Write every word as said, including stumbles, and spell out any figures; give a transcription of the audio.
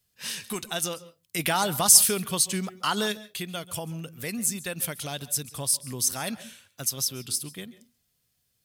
Gut, also egal was für ein Kostüm, alle Kinder kommen, wenn sie denn verkleidet sind, kostenlos rein. Als was würdest du gehen?